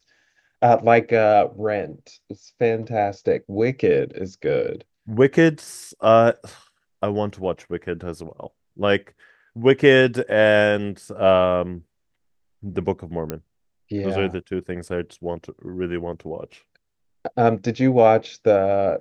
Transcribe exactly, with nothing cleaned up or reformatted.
Uh, like uh Rent is fantastic. Wicked is good. Wicked's uh I want to watch Wicked as well. Like Wicked and um The Book of Mormon. Those are Yeah. the two things I just want to really want to watch. Um, did you watch the